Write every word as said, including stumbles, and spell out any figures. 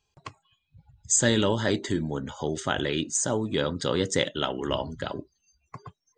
細佬喺屯門豪發里收養左一隻流浪狗